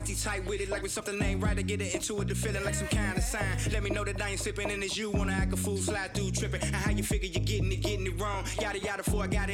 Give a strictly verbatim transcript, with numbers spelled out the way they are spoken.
tight with it like when something ain't right. I get it into it, the feeling like some kind of sign. Let me know that I ain't slipping, and it's you wanna act a fool, slide through tripping. And how you figure you're getting it, getting it wrong. Yada yada, before I got it.